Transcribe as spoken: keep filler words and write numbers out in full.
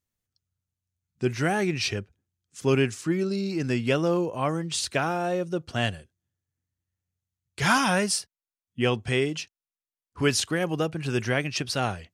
The dragon ship floated freely in the yellow-orange sky of the planet. "Guys!" yelled Paige, who had scrambled up into the dragon ship's eye.